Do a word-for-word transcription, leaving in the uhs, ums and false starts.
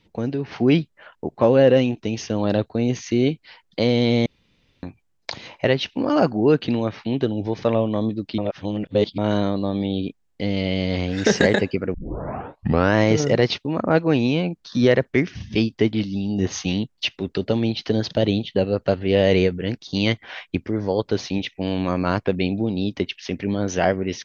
Quando eu fui, o qual era a intenção? Era conhecer. eh, Era tipo uma lagoa que não afunda, não vou falar o nome do que não afunda, vai queimar o nome é, incerto aqui pra. Mas Ah, era tipo uma lagoinha que era perfeita de linda, assim, tipo, totalmente transparente, dava pra ver a areia branquinha e por volta, assim, tipo, uma mata bem bonita, tipo, sempre umas árvores